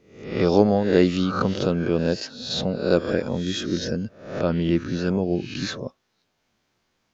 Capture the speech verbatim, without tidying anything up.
et Roman et Ivy Compton Burnett sont, d'après Angus Wilson, parmi les plus amoureux qui soient.